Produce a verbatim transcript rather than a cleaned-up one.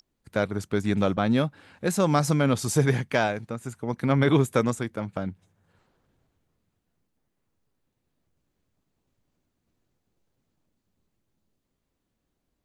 estar después yendo al baño. Eso más o menos sucede acá, entonces como que no me gusta, no soy tan fan.